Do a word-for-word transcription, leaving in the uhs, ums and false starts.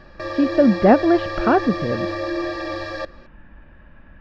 She's so devilish positive.